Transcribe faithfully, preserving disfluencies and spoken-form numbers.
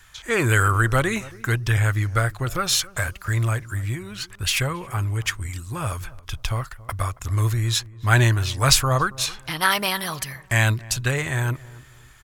Hey there, everybody. Good to have you back with us at Greenlight Reviews, the show on which we love to talk about the movies. My name is Les Roberts. And I'm Ann Elder. And today, Ann,